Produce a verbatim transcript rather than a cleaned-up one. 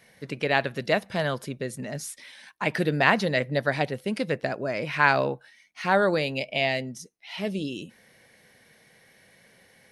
to get out of the death penalty business, I could imagine, I've never had to think of it that way, how harrowing and heavy